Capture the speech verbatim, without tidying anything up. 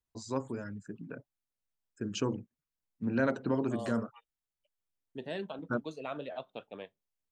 موظفه يعني في ال- في الشغل، من اللي انا كنت باخده في اه، الجامعه. متهيألي انتوا عندكم ف- الجزء العملي اكتر كمان.